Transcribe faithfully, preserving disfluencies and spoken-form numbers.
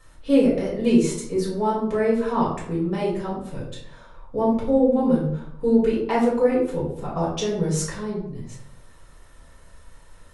Here at least is one brave heart we may comfort, one poor woman who will be ever grateful for our generous kindness.